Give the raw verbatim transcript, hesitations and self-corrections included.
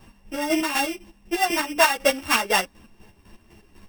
รู้ไหมเรื่องนั้นกลายเป็นข่าวใหญ่